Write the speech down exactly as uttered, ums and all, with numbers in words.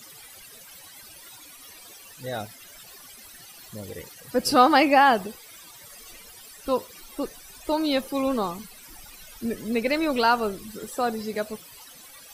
Yeah. Ne gre. Pač, oh my god. To, to, to mi je fuluno. Ne, ne gre mi v glavo, sorry, Žiga,